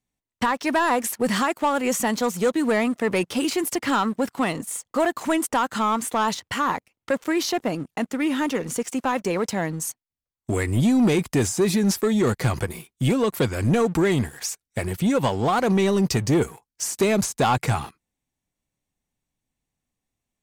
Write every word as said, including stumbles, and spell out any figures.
Pack your bags with high-quality essentials you'll be wearing for vacations to come with Quince. Go to quince.com slash pack for free shipping and three sixty-five day returns. When you make decisions for your company, you look for the no-brainers. And if you have a lot of mailing to do, Stamps dot com